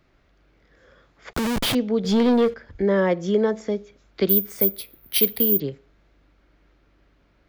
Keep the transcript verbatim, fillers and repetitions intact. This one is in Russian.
включи будильник на одиннадцать тридцать четыре